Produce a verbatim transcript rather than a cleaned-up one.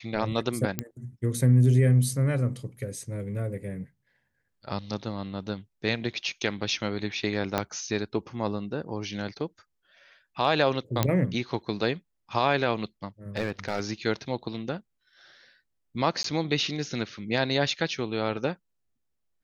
Şimdi Yani anladım yoksa, ben. yoksa müdür yardımcısına nereden top gelsin abi? Ne alaka yani? Anladım anladım. Benim de küçükken başıma böyle bir şey geldi. Haksız yere topum alındı. Orijinal top. Hala unutmam. Burada mı? İlkokuldayım. Hala unutmam. Evet, Ha. Gazi İlköğretim Okulu'nda. Maksimum beşinci sınıfım. Yani yaş kaç oluyor Arda?